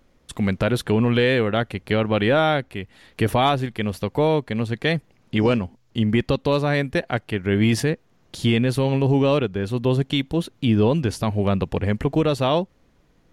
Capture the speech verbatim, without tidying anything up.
los comentarios que uno lee, ¿verdad? Que qué barbaridad, que qué fácil, que nos tocó, que no sé qué. Y bueno, invito a toda esa gente a que revise quiénes son los jugadores de esos dos equipos y dónde están jugando. Por ejemplo, Curazao